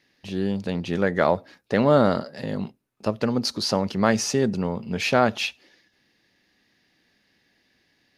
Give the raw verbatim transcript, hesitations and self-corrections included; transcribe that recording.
Entendi, entendi, legal. Tem uma, eh, um estava tendo uma discussão aqui mais cedo no no chat